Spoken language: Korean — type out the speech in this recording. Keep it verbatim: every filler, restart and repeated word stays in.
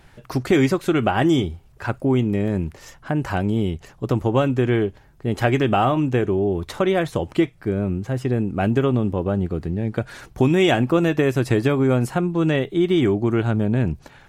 국회 의석수를 많이 갖고 있는 한 당이 어떤 법안들을 그냥 자기들 마음대로 처리할 수 없게끔 사실은 만들어 놓은 법안이거든요. 그러니까 본회의 안건에 대해서 재적 의원 삼분의 일이 요구를 하면은